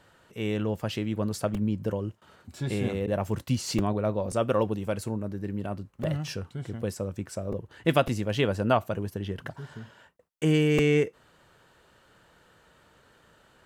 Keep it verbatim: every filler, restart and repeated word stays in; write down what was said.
e lo facevi quando stavi in mid-roll, sì, ed sì. era fortissima quella cosa, però lo potevi fare solo in un determinato patch, uh-huh, sì, che sì. poi è stata fissata dopo. E infatti si faceva, si andava a fare questa ricerca. Sì, sì. E